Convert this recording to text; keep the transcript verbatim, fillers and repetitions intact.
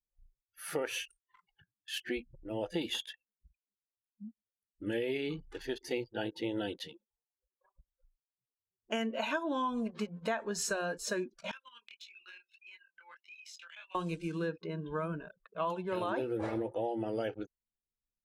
First Street Northeast, May the fifteenth, nineteen nineteen. And how long did that was, uh, so how long did you live in Northeast, or how long have you lived in Roanoke? All your I life? I lived in Roanoke all my life. With